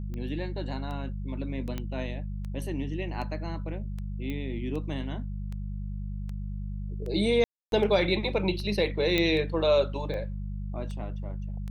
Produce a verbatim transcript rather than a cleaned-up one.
New Zealand तो जाना मतलब में बनता है। वैसे न्यूजीलैंड आता कहाँ पर है? ये यूरोप में है ना? ये मेरे को आइडिया नहीं, पर निचली साइड पे है, ये थोड़ा दूर है। अच्छा अच्छा अच्छा।